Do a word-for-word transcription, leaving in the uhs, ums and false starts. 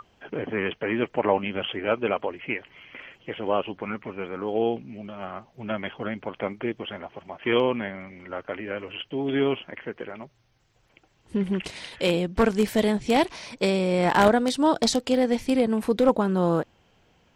es decir, expedidos por la Universidad de la Policía. Y eso va a suponer, pues desde luego, una, una mejora importante pues en la formación, en la calidad de los estudios, etcétera, ¿no? Eh, por diferenciar, eh, ahora mismo eso quiere decir en un futuro cuando